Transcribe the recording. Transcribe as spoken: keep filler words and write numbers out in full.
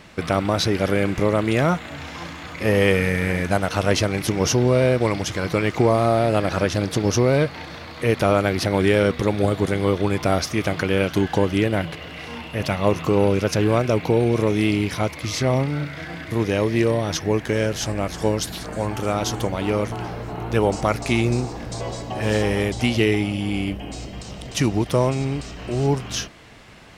Eta hamaseigarren programia, e, dana jarraixan entzungo zue, bueno, musika elektronikoa, dana jarraixan entzungo zue, eta danak izango die promoek urrengo egun eta astietan kaleratuko dienak. Eta gaurko irratsaioan dauko Rodi Hutchison, Rude Audio, Ash Walker, Sonar Ghost, Honra, Sotomayor, Devon Parkin, eh, D J Two Button, Urge,